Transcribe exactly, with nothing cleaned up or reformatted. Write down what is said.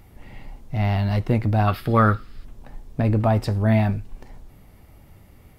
and I think about four megabytes of RAM.